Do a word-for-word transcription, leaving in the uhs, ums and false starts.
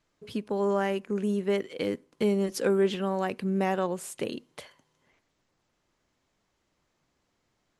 people like leave it, it in its original like metal state.